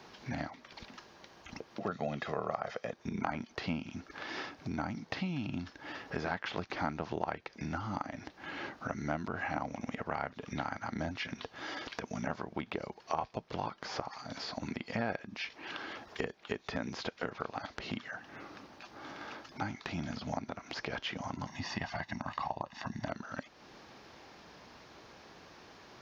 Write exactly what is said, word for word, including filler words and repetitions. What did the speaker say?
Now, we're going to arrive at nineteen. nineteen is actually kind of like nine. Remember how when we arrived at nine, I mentioned that whenever we go up a block size on the edge, it, it tends to overlap here. nineteen is one that I'm sketchy on. Let me see if I can recall it from memory.